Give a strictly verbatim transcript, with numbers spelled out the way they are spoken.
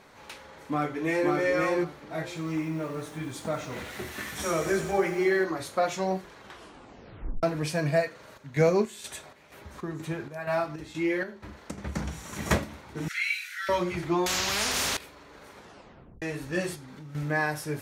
My banana my mail. Banana. Actually, no, let's do the special. So this boy here, my special, one hundred percent Het Ghost. Proved that out this year. The main girl he's going with is this massive